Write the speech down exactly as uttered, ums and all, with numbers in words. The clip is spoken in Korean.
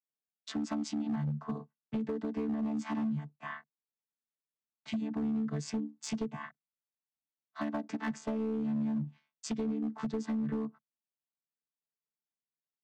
충성심이 많고 애도도 될 만한 사람이었다. 뒤에 보이는 것은 지게다. 헐버트 박사에 의하면 지게는 구조상으로